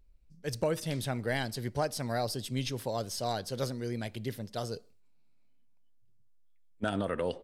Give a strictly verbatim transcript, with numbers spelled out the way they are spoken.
it's both teams' home ground. So if you play it somewhere else, it's mutual for either side. So it doesn't really make a difference, does it? No, not at all.